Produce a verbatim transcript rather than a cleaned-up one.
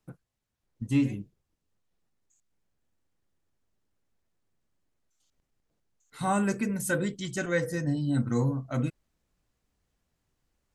जी जी। हाँ लेकिन सभी टीचर वैसे नहीं हैं ब्रो। अभी